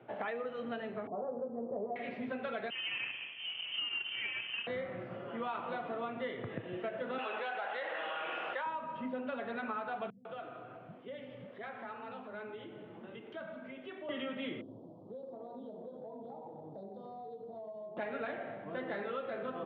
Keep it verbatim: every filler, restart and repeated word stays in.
काय विरोध होता नेमका? ही संत घटना किंवा आपल्या सर्वांचे सत्यधन मंदिरात जाते त्या श्रीसंत घटना महादाबद्दल हे ह्या सामान्य सरांनी इतक्या चुकीची पोळली होती. हे सर्वांनी चॅनल आहे त्या चॅनलवर त्यांचा